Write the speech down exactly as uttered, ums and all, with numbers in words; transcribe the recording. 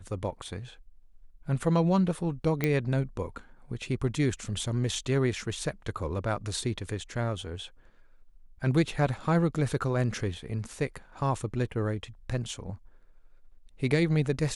of the boxes, and from a wonderful dog-eared notebook which he produced from some mysterious receptacle about the seat of his trousers, and which had hieroglyphical entries in thick, half-obliterated pencil, he gave me the